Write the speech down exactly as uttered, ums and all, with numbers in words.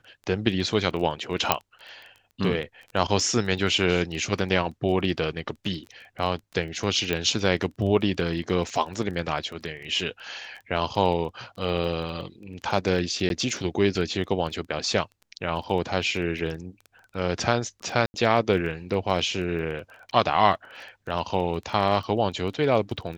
等比例缩小的网球场。对，然后四面就是你说的那样玻璃的那个壁，然后等于说是人是在一个玻璃的一个房子里面打球，等于是，然后呃，它的一些基础的规则其实跟网球比较像，然后它是人呃参参加的人的话是二打二，然后它和网球最大的不同